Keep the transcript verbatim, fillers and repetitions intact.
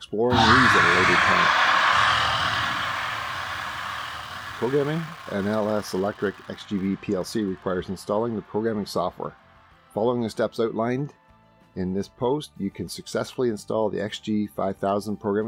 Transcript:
exploring these at a later time. Programming an L S Electric X G B P L C requires installing the programming software. Following the steps outlined in this post, you can successfully install the X G five thousand programming